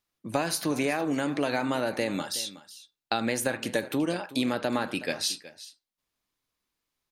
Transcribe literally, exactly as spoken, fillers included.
Va estudiar una ampla gamma de temes, a més d'arquitectura i matemàtiques.